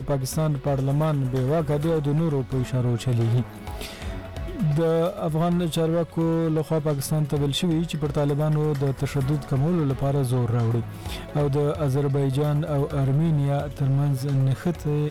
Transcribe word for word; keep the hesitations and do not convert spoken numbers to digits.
پاکستان پارلمان به واکه دی او د نورو په اشارو چلیږي. د افغان چارواکو لخوا پاکستان ته ویل شوي چې پر طالبانو د تشدد کمولو لپاره زور راوړي او د آذربایجان او ارمینیا ترمنځ نښتې